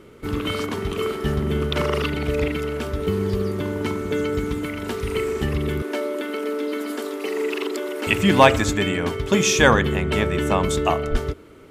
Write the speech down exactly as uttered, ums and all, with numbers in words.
If you like this video, please share it and give a thumbs up.